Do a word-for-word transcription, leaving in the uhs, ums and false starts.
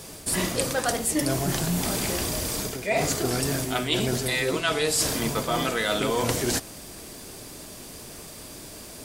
¿Me parece? ¿Qué? A mí, eh, una vez mi papá me regaló